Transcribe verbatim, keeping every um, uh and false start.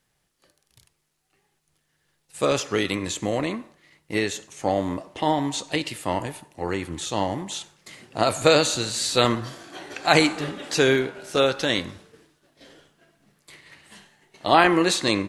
The first reading this morning is from Psalms eighty-five, or even Psalms, uh, verses um, eight to thirteen. I'm listening